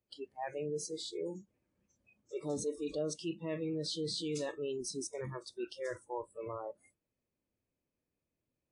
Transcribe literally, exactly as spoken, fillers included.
keep having this issue. Because if he does keep having this issue, that means he's going to have to be cared for for life.